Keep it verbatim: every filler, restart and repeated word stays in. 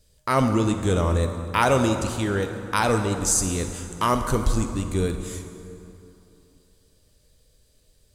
I'm really good on it. I don't need to hear it. I don't need to see it. I'm completely good.